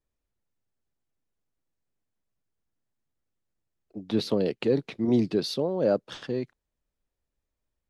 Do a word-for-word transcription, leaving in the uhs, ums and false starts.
deux cents et quelques, mille deux cents, et après,